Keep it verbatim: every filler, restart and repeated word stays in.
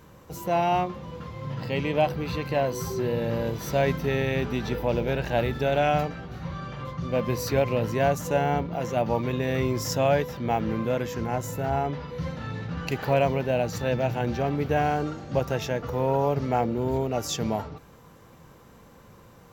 هستم. خیلی وقت میشه که از سایت دیجی فالوور خرید دارم و بسیار راضی هستم. از عوامل این سایت ممنوندارشون هستم که کارم رو در اسرع وقت انجام میدن. با تشکر، ممنون از شما.